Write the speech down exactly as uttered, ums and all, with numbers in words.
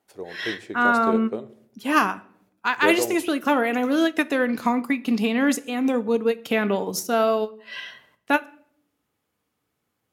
från Pingstkyrkan um, Yeah. I, I just think it's really clever. And I really like that they're in concrete containers and they're wood wick candles. So that